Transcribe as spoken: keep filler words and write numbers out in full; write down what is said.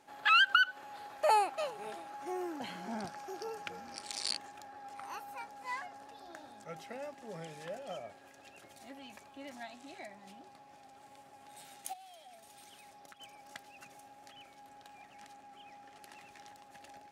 A trampoline, yeah. Izzy's getting right here, honey.